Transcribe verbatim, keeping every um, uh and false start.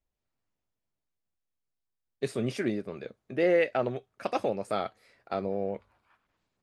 え、そう、に種類出たんだよ。で、あの、片方のさ、あの、